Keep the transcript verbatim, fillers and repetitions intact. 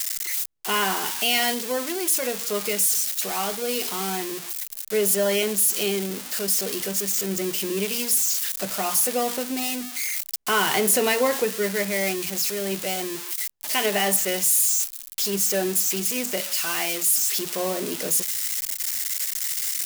Uh, and we're really sort of focused broadly on resilience in coastal ecosystems and communities across the Gulf of Maine. Uh, and so my work with river herring has really been kind of as this keystone species that ties people and ecosystems.